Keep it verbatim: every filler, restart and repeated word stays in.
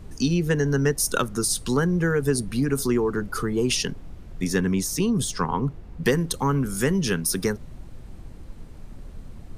even in the midst of the splendor of his beautifully ordered creation. These enemies seem strong, bent on vengeance against